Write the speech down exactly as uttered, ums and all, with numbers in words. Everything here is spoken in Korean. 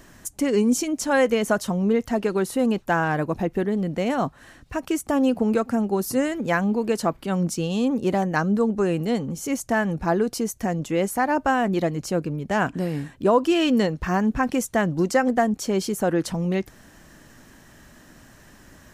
은신처에 대해서 정밀 타격을 수행했다라고 발표를 했는데요. 파키스탄이 공격한 곳은 양국의 접경지인 이란 남동부에 있는 시스탄 발루치스탄주의 사라반이라는 지역입니다. 네. 여기에 있는 반 파키스탄 무장단체 시설을 정밀